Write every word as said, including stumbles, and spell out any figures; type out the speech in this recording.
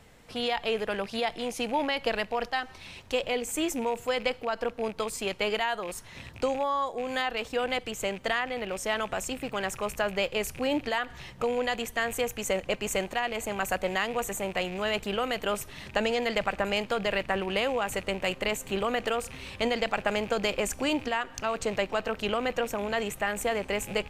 e Hidrología INSIBUME, que reporta que el sismo fue de cuatro punto siete grados. Tuvo una región epicentral en el Océano Pacífico, en las costas de Escuintla, con una distancia epicentrales en Mazatenango a sesenta y nueve kilómetros, también en el departamento de Retaluleu a setenta y tres kilómetros, en el departamento de Escuintla a ochenta y cuatro kilómetros, a una distancia de, tres, de